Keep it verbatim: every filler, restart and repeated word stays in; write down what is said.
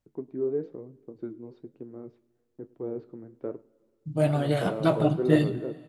cultivo de eso, entonces no sé qué más me puedas comentar Bueno, ya para, para la parte, realidad.